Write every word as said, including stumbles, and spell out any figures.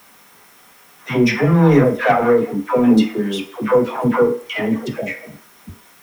The integrity of fabric and filament tiers promote comfort and protection.